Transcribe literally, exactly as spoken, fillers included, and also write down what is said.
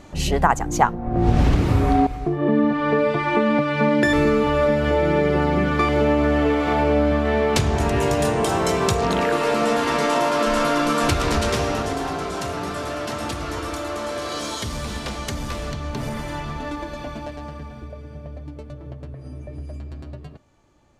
十大奖项。